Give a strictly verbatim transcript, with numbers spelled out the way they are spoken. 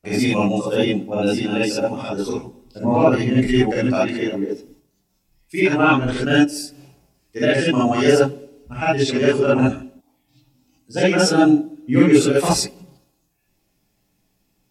كثير من المنطقين والذين ليس لهم حد يزورهم. الموضوع ده يهمني كتير وكلمت عليه كتير قبل كده. في انواع من الخدمات تلاقي خدمه مميزه ما حدش كان ياخد باله منها. زي مثلا يوليوس الافصي.